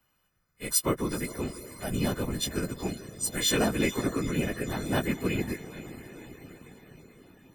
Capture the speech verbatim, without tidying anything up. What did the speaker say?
Expert உதவிக்கும் தனியாக கவனிச்சுக்கிறதுக்கும் ஸ்பெஷலா விலை கொடுக்கணும் எனக்கு நல்லாவே புரியுது.